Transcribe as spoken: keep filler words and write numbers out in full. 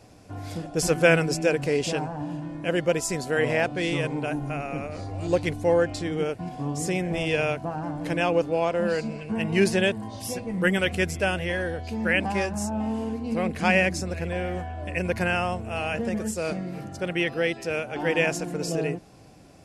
this event and this dedication. Everybody seems very happy and uh, looking forward to uh, seeing the uh, canal with water and, and using it, bringing their kids down here, grandkids, throwing kayaks in the canoe, in the canal. Uh, I think it's uh, it's going to be a great uh, a great asset for the city.